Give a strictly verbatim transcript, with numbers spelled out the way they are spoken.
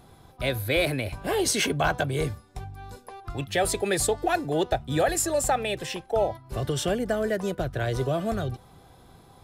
É Werner. Ah, esse Shibata mesmo. O Chelsea começou com a gota. E olha esse lançamento, Chico. Faltou só ele dar uma olhadinha pra trás, igual a Ronaldo.